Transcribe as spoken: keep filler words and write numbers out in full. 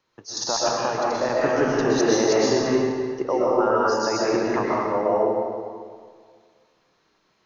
and sacrificed everything to his destiny, the old man's sight had become a wall.